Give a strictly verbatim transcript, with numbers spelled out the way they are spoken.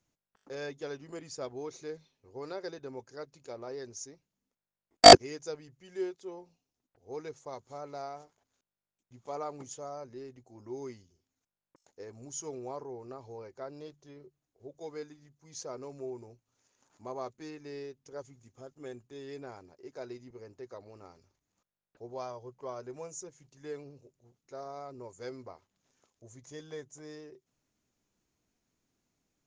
eh ke a le dumedisa bohle. Rona re le Democratic Alliance re etsa boipiletso ho lefapha la dipalangwisa le dikoloi eh mmusong wa rona hore ka nnete ho kobe le dipuisano mono mabapi le traffic department enana e ka le dibrente ka monana go ba go tloa le mong se fitileng tla November ho fitlheletse